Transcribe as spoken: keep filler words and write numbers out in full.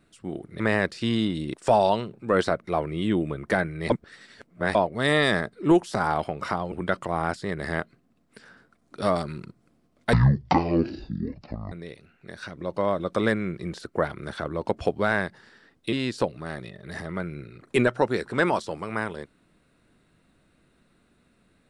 วูดแม่ที่ฟ้องบริษัทเหล่านี้อยู่เหมือนกันเนี่ยบอกแม่ลูกสาวของเขาคุณดักลาสเนี่ยนะฮะอายุเก้าขวบนั่นเองนะครับแล้วก็แล้วก็เล่น Instagram นะครับแล้วก็พบว่าที่ส่งมาเนี่ยนะฮะมัน inappropriate คือไม่เหมาะสมมากๆเลย